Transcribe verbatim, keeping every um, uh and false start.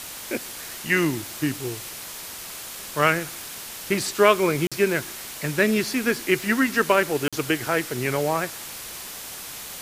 You people, right? He's struggling. He's getting there. And then you see this. If you read your Bible, there's a big hyphen. You know why?